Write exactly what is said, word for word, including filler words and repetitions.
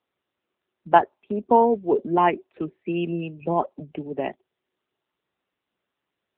But people would like to see me not do that.